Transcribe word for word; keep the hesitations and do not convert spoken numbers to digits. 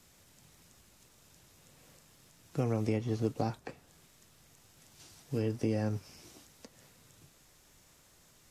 Going around the edges of the black with the um,